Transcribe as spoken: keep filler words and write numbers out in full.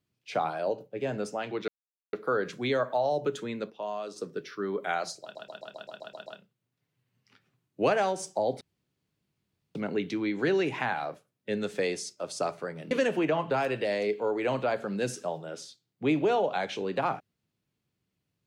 child. Again, this language of courage. We are all between the paws of the true Aslan. What else ultimately do we really have in the face of suffering? And even if we don't die today, or we don't die from this illness, we will actually die.